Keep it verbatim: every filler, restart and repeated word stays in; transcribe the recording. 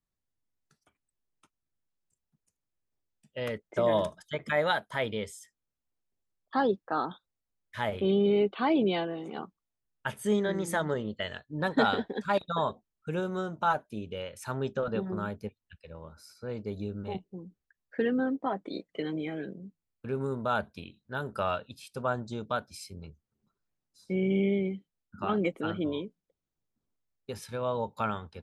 えーっ違う。と、正解はタイです。タイか。はい。ええー、タイにあるんや。暑いのにうん。寒いみたいな。なんか、タイのフルムーンパーティーで寒い島で行わうん。れてるんだけど、それで有名。ほうほう。フルムーンパーティーって何やるの？フルムーンパーティー。なんか、一晩中パーティーしてんねん。ええー、なんか、満月のあの、日に？いや、それはわからんけ